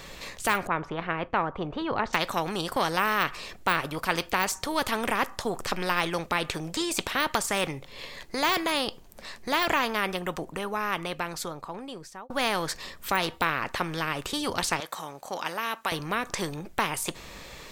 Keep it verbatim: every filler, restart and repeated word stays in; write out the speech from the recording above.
สร้างความเสียหายต่อถิ่นที่อยู่อาศัยของหมีโคอาล่าป่ายูคาลิปตัสทั่วทั้งรัฐถูกทำลายลงไปถึง ยี่สิบห้าเปอร์เซ็นต์ และในและรายงานยังระบุด้วยว่าในบางส่วนของนิวเซาท์เวลส์ไฟป่าทำลายที่อยู่อาศัยของโคอาล่าไปมากถึงแปดสิบ